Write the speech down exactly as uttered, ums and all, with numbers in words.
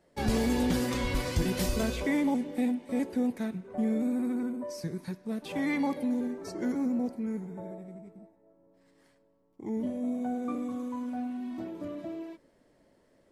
Để thật là chỉ một em hết thương cạn như sự thật là chỉ một người giữ một người. uh.